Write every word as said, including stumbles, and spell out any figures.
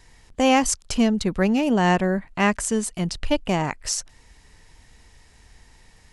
They asked him to bring a ladder, axes, and pickaxe.